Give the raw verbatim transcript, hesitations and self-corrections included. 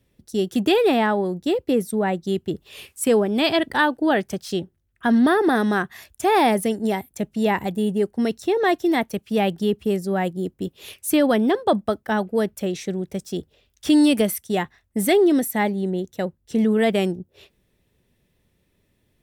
ke ki daina yawo gefe zuwa gefe. Sai wannan 'yar ƙaguwar ta ce, amma mama ta yaya zan iya tafiya a daidai kuma ke ma kina tafiya gefe zuwa gefe? Sai wannan babbar ƙaguwar ta yi shiru ta ce, kin yi gaskiya, zan yi misali mai kyau, ki lura da ni.